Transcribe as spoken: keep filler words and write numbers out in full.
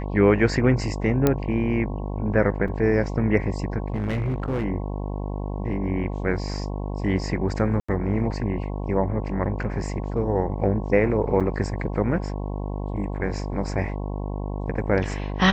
Yo, yo sigo insistiendo aquí, de repente hasta un viajecito aquí en México y, y pues si, si gustan nos reunimos y, y vamos a tomar un cafecito o, o un té o, o lo que sea que tomes y pues no sé, ¿qué te parece?